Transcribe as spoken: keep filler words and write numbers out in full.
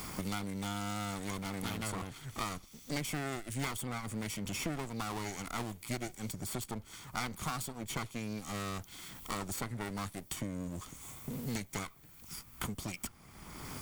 of ninety-nine, yeah, ninety-nine. So uh, make sure if you have some of that information to shoot it over my way, and I will get it into the system. I'm constantly checking uh, uh, the secondary market to make that complete.